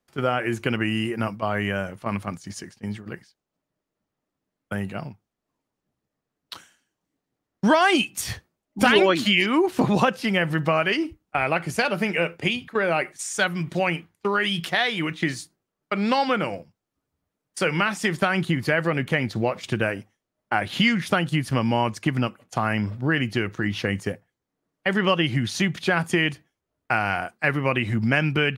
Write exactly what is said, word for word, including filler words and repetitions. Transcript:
to that is going to be eaten up by uh, Final Fantasy sixteen's release. There you go. Right. Thank right. you for watching, everybody. Uh, like I said, I think at peak we're like seven point three K, which is phenomenal. So massive thank you to everyone who came to watch today. A huge thank you to my mods, giving up your time. Really do appreciate it. Everybody who super chatted, uh, everybody who membered,